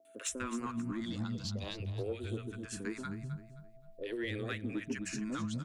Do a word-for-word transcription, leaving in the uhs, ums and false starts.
Dost thou not really understand the causes of the disfavor? Every enlightened Egyptian knows them.